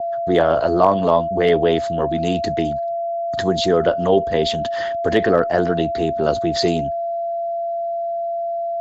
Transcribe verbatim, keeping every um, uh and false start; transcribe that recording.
We are a long, long way away from where we need to be to ensure that no patient, particular elderly people, as we've seen,